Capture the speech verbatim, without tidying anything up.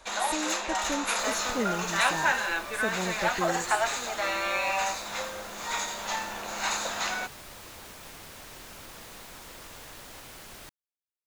See, the prince is cleaning himself, said one of the thieves.